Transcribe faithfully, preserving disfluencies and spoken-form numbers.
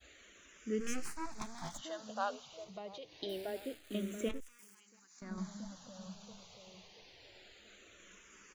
Let's talk budget in budget in San Hotel.